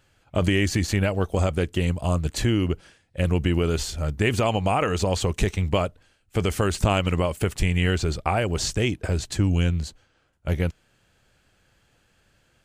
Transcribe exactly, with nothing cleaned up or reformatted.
of the A C C network will have that game on the tube and will be with us. Uh, Dave's alma mater is also kicking butt for the first time in about fifteen years as Iowa State has two wins against